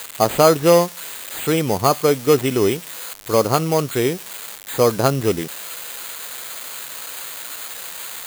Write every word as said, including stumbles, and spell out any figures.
আচাৰ্য শ্ৰী মহাপ্ৰজ্ঞজীলৈ প্ৰধানমন্ত্ৰীৰ শ্ৰদ্ধাঞ্জলি।